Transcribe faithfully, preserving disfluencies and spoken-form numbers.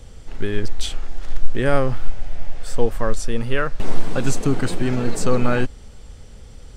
which we have so far seen here. I just took a swim and it's so nice.